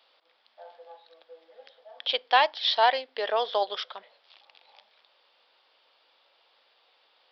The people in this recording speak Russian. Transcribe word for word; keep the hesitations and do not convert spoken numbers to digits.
читать шарль перро золушка